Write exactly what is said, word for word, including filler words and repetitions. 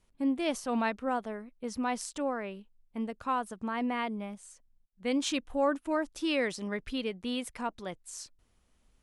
And this, O my brother, is my story, and the cause of my madness." Then she poured forth tears and repeated these couplets.